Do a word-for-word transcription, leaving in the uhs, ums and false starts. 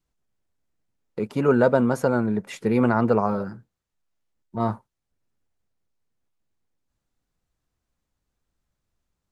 كيلو اللبن مثلا اللي بتشتريه من عند الع... اه.